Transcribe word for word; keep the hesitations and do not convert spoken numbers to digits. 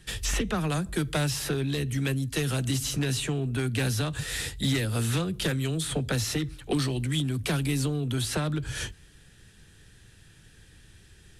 C'est par là que passe l'aide humanitaire à destination de Gaza. Hier, vingt camions sont passés. Aujourd'hui, une cargaison de sable